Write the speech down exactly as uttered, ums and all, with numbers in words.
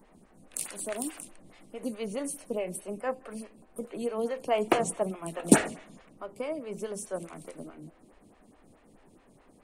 చూసారా, ఇది whistles friends. ఇంకా ఇప్పుడు ఈ రోజు ట్రై చేస్తాను అనమాట నేను. ఓకే, విజిల్స్ అనమాట ఇది మనం.